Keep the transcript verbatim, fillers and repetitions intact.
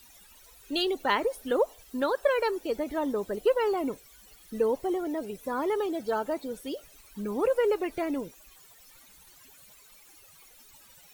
నేను పారిస్లో Notre them cathedral లోపలికి వెళ్ళాను. లోపల ఉన్న విశాలమైన జాగా చూసి నోరు వెళ్ళబెట్టాను.